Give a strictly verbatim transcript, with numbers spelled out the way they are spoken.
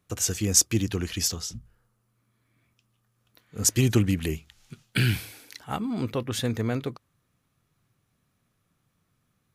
Toate să fie în spiritul lui Hristos. În spiritul Bibliei. Am totuși sentimentul că